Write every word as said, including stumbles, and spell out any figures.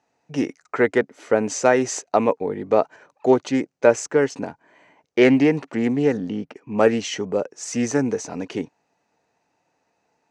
ꯒꯤ cricket franchise ꯑꯃ ꯑꯣꯏꯔꯤꯕ ꯀꯣꯆꯤ ꯇꯁꯀꯔꯁꯅ ꯏꯟꯗꯤꯌꯟ ꯄ꯭ꯔꯤꯃꯤꯌꯔ ꯂꯤꯒ ꯃꯔꯤꯁꯨꯕ ꯁꯤꯖꯟꯗ ꯁꯥꯟꯅꯈꯤ꯫